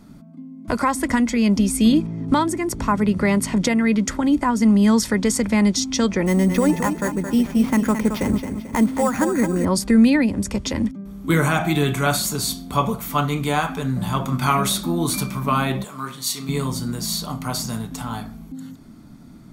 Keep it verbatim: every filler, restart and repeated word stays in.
Across the country in D C, Moms Against Poverty grants have generated twenty thousand meals for disadvantaged children in a joint effort with D C Central Kitchen and four hundred meals through Miriam's Kitchen. We are happy to address this public funding gap and help empower schools to provide emergency meals in this unprecedented time.